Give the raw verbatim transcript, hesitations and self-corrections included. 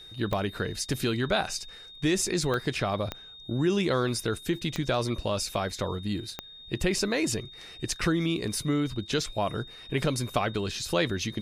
your body craves to feel your best. This is where Ka'Chava really earns their fifty-two thousand plus five-star reviews. It tastes amazing. It's creamy and smooth with just water, and it comes in five delicious flavors. You can